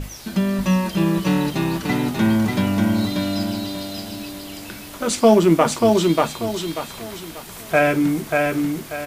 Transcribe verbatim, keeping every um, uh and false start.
That's forwards and backwards. Forwards and backwards. Um, um, uh,